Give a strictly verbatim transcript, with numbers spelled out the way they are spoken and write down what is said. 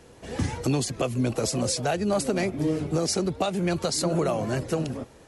não se pavimentação na cidade e nós também lançando pavimentação rural, né? Então,